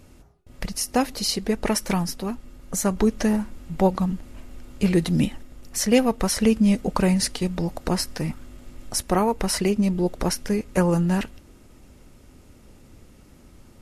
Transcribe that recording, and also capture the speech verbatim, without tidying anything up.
Представьте себе пространство, забытое Богом и людьми. Слева последние украинские блокпосты, справа последние блокпосты эл эн эр